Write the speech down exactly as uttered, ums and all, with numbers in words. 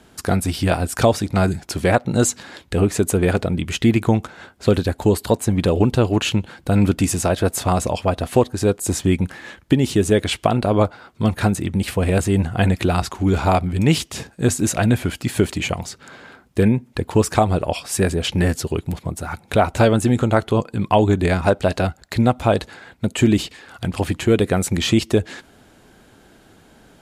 das Ganze hier als Kaufsignal zu werten ist. Der Rücksetzer wäre dann die Bestätigung. Sollte der Kurs trotzdem wieder runterrutschen, dann wird diese Seitwärtsphase auch weiter fortgesetzt. Deswegen bin ich hier sehr gespannt, aber man kann es eben nicht vorhersehen. Eine Glaskugel haben wir nicht. Es ist eine fünfzig fünfzig Chance. Denn der Kurs kam halt auch sehr, sehr schnell zurück, muss man sagen. Klar, Taiwan Semiconductor im Auge der Halbleiterknappheit. Natürlich ein Profiteur der ganzen Geschichte.